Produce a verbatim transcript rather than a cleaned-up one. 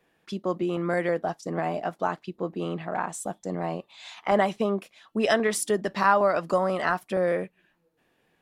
people being murdered left and right, of Black people being harassed left and right. And I think we understood the power of going after